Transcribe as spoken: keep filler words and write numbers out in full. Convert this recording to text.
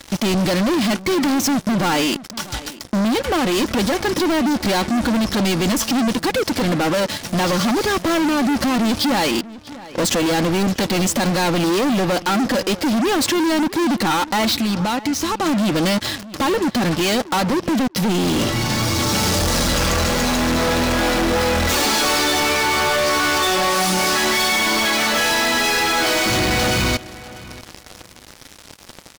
තීන්ගරණය හැත්තෑ දහසක් වූවායි. මියන්මාරයේ ප්‍රජාතන්ත්‍රවාදී ක්‍රියාත්මක වන ක්‍රමය වෙනස් කිරීමට කටයුතු කරන බව නව හමුදා පාලනාධිකාරිය කියයි. ඔස්ට්‍රේලියානු විවෘත ටෙනිස් තරගාවලියේ ලොව අංක එක හිමි ඔස්ට්‍රේලියානු ක්‍රීඩිකා ඇෂ්ලි බාටි සහභාගී වන පළමු තරගය අද පැවැත්වී.